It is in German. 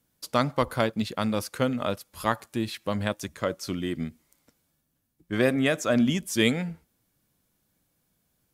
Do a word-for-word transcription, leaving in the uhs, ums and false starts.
Dankbarkeit nicht anders können, als praktisch Barmherzigkeit zu leben. Wir werden jetzt ein Lied singen.